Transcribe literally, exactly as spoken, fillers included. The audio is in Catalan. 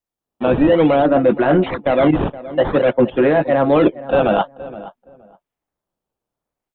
masia anomenada també Plans, que abans de ser reconstruïda era molt elevada.